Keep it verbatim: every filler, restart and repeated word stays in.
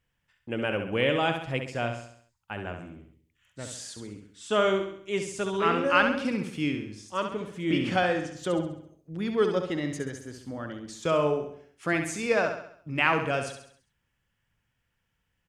No matter where life takes us, I love you. That's sweet. So is Selena... I'm, I'm confused. I'm confused. Because, so we were looking into this this morning. So Francia now does